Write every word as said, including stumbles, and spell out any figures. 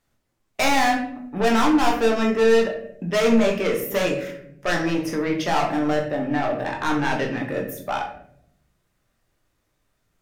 And when I'm not feeling good, they make it safe for me to reach out and let them know that I'm not in a good spot.